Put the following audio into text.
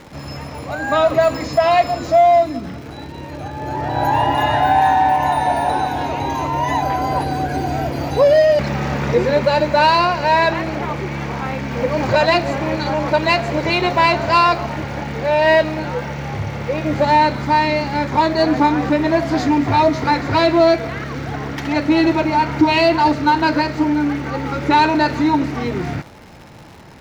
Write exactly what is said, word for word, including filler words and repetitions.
Und Maulwerk steigen schon! Wir sind jetzt alle da ähm, mit unserer letzten, in unserem letzten Redebeitrag. Ähm, eben zwei äh, Freundinnen vom Feministischen und Frauenstreik Freiburg. Sie erzählen über die aktuellen Auseinandersetzungen im Sozial- und Erziehungsdienst.